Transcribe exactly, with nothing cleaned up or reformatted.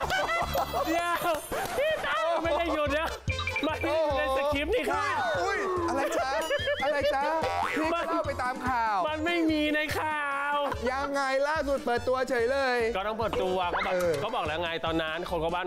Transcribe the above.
เดี๋ยวพี่ตั้งไม่ได้หยุดนะมันอยู่ในสคริปต์นี่ค่ะอุ้ยอะไรจ๊ะอะไรจ๊ะพี่เข้าไปตามข่าวมันไม่มีในข่าวยังไงล่าสุดเปิดตัวเฉยเลยก็ต้องเปิดตัวก็แบบเขาบอกแล้วไงตอนนั้นคนเขาบ้าน